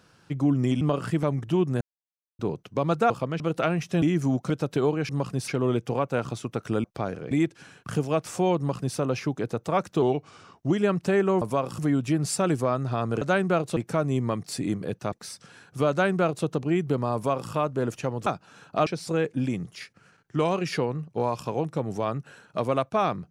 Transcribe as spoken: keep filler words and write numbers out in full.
עיגול ניל מרחיבם גדוד נהדות. במדע, חמש ברט איינשטיין והוא קראת התיאוריה שמכניס שלו לתורת היחסות הכללית פיירלית. חברת פורד מכניסה לשוק את הטרקטור. וויליאם טיילור עברך ויוג'ין סליבן, עדיין בארצות אמריקנים ממציאים את טקס. ועדיין בארצות הברית במעבר חד ב-אלף תשע מאות ושש עשרה לינץ'. לא הראשון, או האחרון כמובן, אבל הפעם